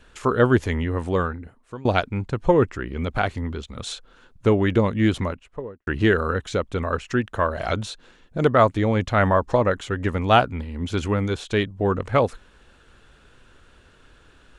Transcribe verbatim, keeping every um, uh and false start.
for everything you have learned, from Latin to poetry in the packing business, though we don't use much poetry here except in our streetcar ads, and about the only time our products are given Latin names is when this state Board of Health